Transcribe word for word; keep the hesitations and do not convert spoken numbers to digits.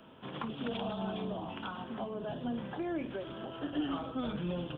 Uh, all of that. I'm very grateful.